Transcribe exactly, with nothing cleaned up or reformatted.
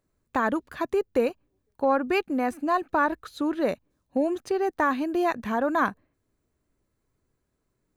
ᱛᱟᱹᱨᱩᱵᱽ ᱠᱷᱟᱹᱛᱤᱨᱛᱮ Corbett national park ᱥᱩᱨ ᱨᱮ ᱦᱳᱢ ᱥᱴᱮ ᱨᱮ ᱛᱟᱦᱮᱱ ᱨᱮᱭᱟᱜ ᱫᱷᱟᱨᱚᱱᱟ